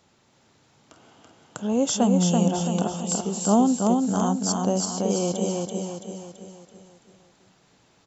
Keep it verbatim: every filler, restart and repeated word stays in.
крыша мира второй сезон пятнадцатая серия